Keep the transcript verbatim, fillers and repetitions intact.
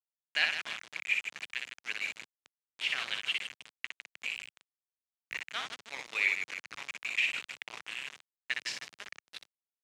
that conversation has been really challenging for me. It's not more way with a combination of